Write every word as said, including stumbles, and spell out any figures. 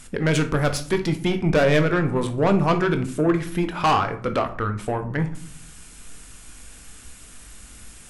It measured perhaps fifty feet in diameter and was one hundred forty feet high, the doctor informed me.